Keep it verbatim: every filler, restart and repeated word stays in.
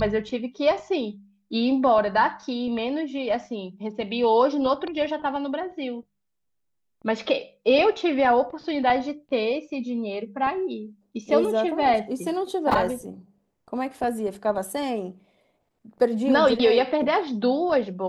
Mas eu tive que, assim, ir embora daqui, menos de, assim, recebi hoje, no outro dia eu já estava no Brasil. Mas que eu tive a oportunidade de ter esse dinheiro para ir. E se eu não Exatamente. E se tivesse, não sabe? tivesse? Como é que fazia? Ficava sem? Perdia o Não, e eu ia direito? perder as duas